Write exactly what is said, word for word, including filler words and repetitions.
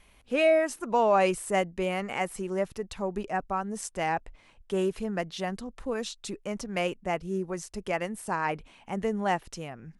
"Here's the boy," said Ben as he lifted Toby up on the step, gave him a gentle push to intimate that he was to get inside, and then left him.